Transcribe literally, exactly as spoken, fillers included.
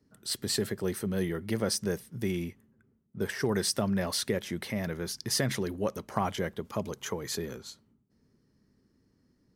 specifically familiar, give us the the the shortest thumbnail sketch you can of essentially what the project of public choice is.